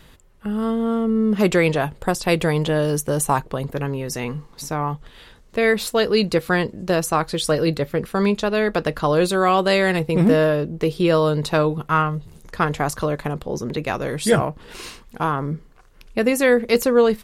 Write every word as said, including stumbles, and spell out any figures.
Um, hydrangea. Pressed hydrangea is the sock blank that I'm using. So they're slightly different. The socks are slightly different from each other, but the colors are all there. And I think mm-hmm. the, the heel and toe um, contrast color kind of pulls them together. So, yeah. Um, yeah, these are, it's a really